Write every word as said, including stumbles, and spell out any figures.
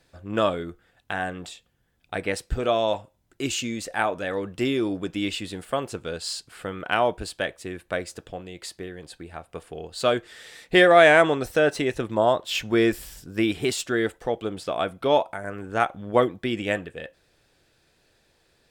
know and I guess put our issues out there or deal with the issues in front of us from our perspective based upon the experience we have before. So here I am on the thirtieth of March with the history of problems that I've got, and that won't be the end of it.